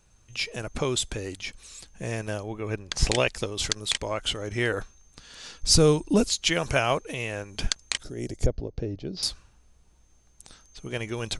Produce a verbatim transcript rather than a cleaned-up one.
and a post page, and uh, we'll go ahead and select those from this box right here. So let's jump out and create a couple of pages. So we're going to go into